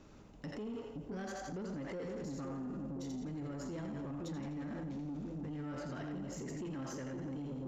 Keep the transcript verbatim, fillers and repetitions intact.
I think last birth my dad was from when he was young, from China, when he was about sixteen or seventeen.